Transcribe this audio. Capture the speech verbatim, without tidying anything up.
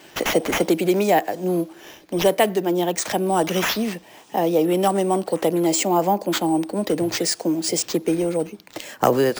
Cette, cette épidémie a, nous, nous attaque de manière extrêmement agressive. Euh, il y a eu énormément de contamination avant qu'on s'en rende compte, et donc c'est ce, qu'on, c'est ce qui est payé aujourd'hui. Alors vous êtes